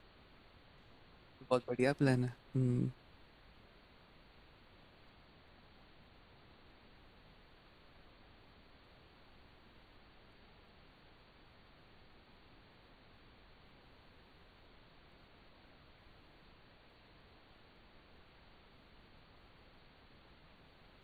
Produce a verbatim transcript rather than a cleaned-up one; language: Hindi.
बहुत बढ़िया प्लान है। हम्म।